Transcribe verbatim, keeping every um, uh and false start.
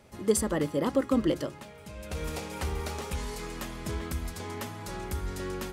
desaparecerá por completo.